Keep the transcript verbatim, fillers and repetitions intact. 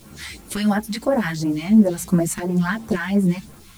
Foi um ato de coragem, né? Delas começarem lá atrás, né?